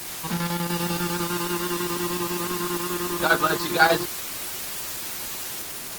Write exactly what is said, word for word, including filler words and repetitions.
God bless you guys.